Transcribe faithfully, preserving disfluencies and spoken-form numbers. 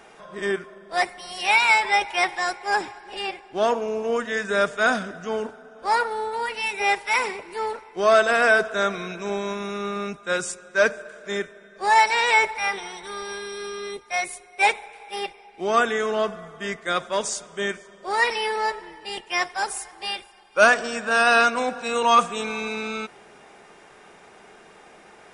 وثيابك فطهر والرجز فاهجر والرجز فاهجر ولا تمنن تستكثر ولا تمنن تستكثر ولربك فاصبر ولربك فاصبر فإذا نقر في النار